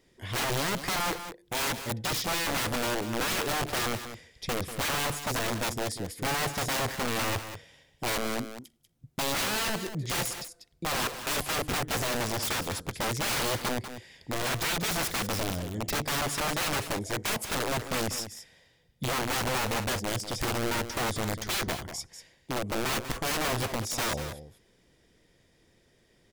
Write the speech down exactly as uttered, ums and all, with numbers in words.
how you can add additional revenue, more income to your freelance design business, your freelance design career, um, beyond just, you know, offering print design as a service, because, yeah, you can, you know, do business card design and take on some of the other things, and that's going to increase your revenue of your business, just having more tools in the toolbox. You know, the more problems you can solve,